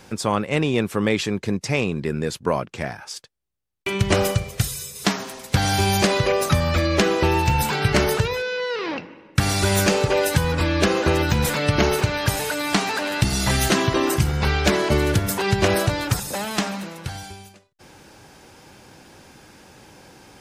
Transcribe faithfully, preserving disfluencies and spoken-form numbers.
on any information contained in this broadcast.